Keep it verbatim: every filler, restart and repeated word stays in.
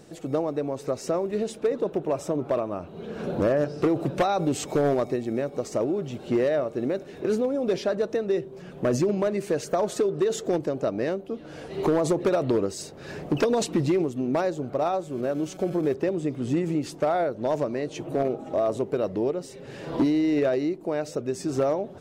Dão uma demonstração de respeito à população do Paraná, né? Preocupados com o atendimento da saúde, que é o atendimento, eles não iam deixar de atender, mas iam manifestar o seu descontentamento com as operadoras. Então nós pedimos mais um prazo, né? Nos comprometemos inclusive em estar novamente com as operadoras e aí com essa decisão